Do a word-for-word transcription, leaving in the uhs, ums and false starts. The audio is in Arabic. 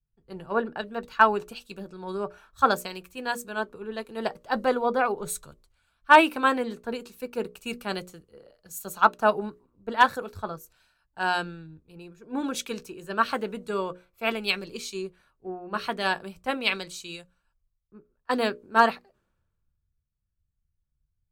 انه هو قبل ما بتحاول تحكي بهذا الموضوع خلص. يعني كتير ناس بنات بيقولوا لك انه لا تقبل الوضع واسكت. هاي كمان طريقة الفكر كتير كانت استصعبتها، وبالاخر قلت خلص يعني مو مشكلتي اذا ما حدا بده فعلا يعمل اشي وما حدا مهتم يعمل شي، انا ما رح